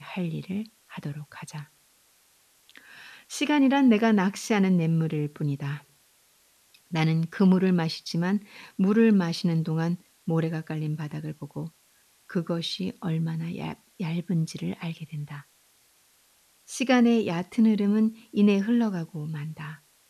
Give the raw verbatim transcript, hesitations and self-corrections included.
할 일을 하도록 하자. 시간이란 내가 낚시하는 냇물일 뿐이다. 나는 그 물을 마시지만 물을 마시는 동안 모래가 깔린 바닥을 보고 그것이 얼마나 얇, 얇은지를 알게 된다. 시간의 얕은 흐름은 이내 흘러가고 만다.